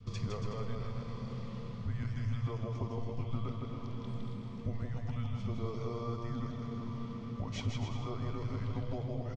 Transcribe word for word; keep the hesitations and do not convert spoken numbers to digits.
من يهده الله فلا مضل له ومن يضلل فلا هادي له وأشهد أن لا إله إلا الله